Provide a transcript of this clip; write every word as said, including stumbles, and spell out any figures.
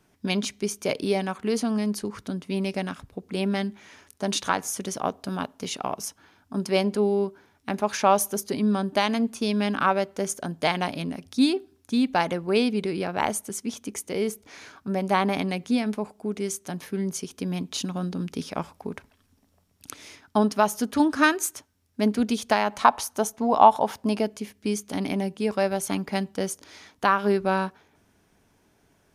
Mensch bist, der eher nach Lösungen sucht und weniger nach Problemen, dann strahlst du das automatisch aus. Und wenn du einfach schaust, dass du immer an deinen Themen arbeitest, an deiner Energie, die, by the way, wie du ja weißt, das Wichtigste ist. Und wenn deine Energie einfach gut ist, dann fühlen sich die Menschen rund um dich auch gut. Und was du tun kannst, wenn du dich da ertappst, dass du auch oft negativ bist, ein Energieräuber sein könntest, darüber